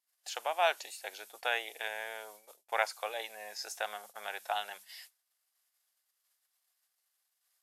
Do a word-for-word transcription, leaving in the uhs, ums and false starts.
trzeba walczyć. Także tutaj po raz kolejny systemem emerytalnym